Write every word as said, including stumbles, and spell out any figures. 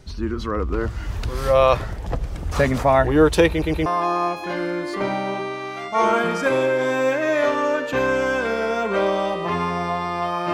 This dude is right up there. We're uh, taking fire. We are taking. Isaiah, Jeremiah.